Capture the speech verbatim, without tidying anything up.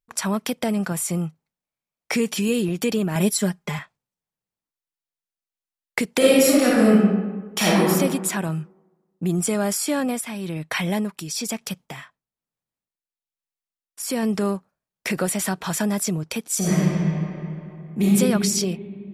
정확했다는 것은 그 뒤의 일들이 말해주었다. 그때의 충격은 결국 쐐기처럼 민재와 수연의 사이를 갈라놓기 시작했다. 수연도 그것에서 벗어나지 못했지만 민재 역시